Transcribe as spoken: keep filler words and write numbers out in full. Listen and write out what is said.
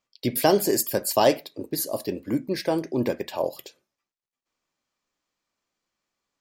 Die Pflanze ist verzweigt und bis auf den Blütenstand untergetaucht.